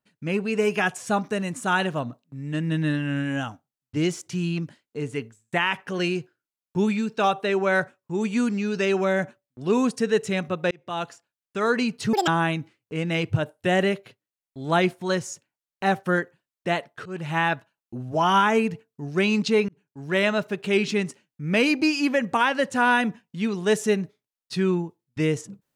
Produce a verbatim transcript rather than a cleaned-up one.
Maybe they got something inside of them. No, no, no, no, no, no. This team is exactly who you thought they were, who you knew they were. Lose to the Tampa Bay Bucks, thirty-two to nine in a pathetic, lifeless effort that could have wide-ranging ramifications. Maybe even by the time you listen to this